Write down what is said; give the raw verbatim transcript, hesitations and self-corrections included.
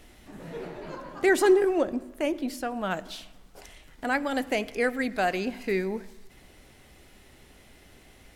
There's a new one. Thank you so much. And I want to thank everybody who